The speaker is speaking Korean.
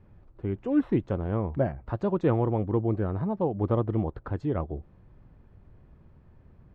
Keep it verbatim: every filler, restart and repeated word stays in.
되게 쫄 수 있잖아요. 네. 다짜고짜 영어로 막 물어보는데 나는 하나도 못 알아들으면 어떡하지? 라고.